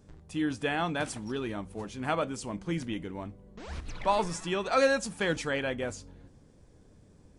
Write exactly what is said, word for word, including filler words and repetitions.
Tears down. That's really unfortunate. How about this one? Please be a good one. Balls of Steel. Okay, that's a fair trade, I guess.